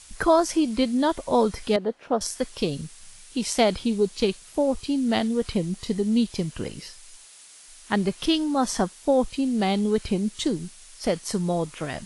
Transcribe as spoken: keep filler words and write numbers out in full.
Because he did not altogether trust the king, he said he would take fourteen men with him to the meeting-place. "And the king must have fourteen men with him too," said Sir Modred.